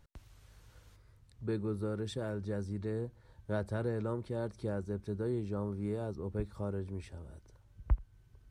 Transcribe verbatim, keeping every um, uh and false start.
به گزارش الجزیره، قطر اعلام کرد که از ابتدای ژانویه از اوپک خارج می‌شود.